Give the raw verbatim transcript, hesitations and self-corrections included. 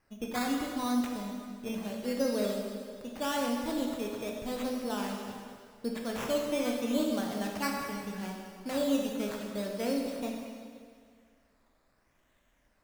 He began to haunt him in her evil way, to try and penetrate their pleasant lives, which was so full of enigma and attraction to her, mainly because of their very